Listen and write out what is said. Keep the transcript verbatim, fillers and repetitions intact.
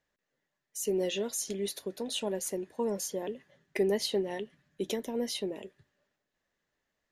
Ces nageurs s'illustrent autant sur la scène provinciale que nationale et qu'internationale.